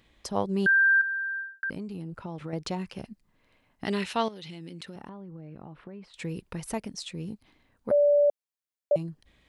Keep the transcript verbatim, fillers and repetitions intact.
told me an Indian called Red Jacket, and I followed him into an alleyway off Ray Street by second Street, where